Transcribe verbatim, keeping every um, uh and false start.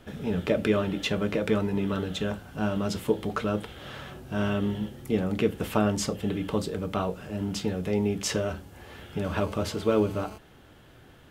You know, get behind each other, get behind the new manager um, as a football club. Um, you know, and give the fans something to be positive about, and you know they need to, you know, help us as well with that.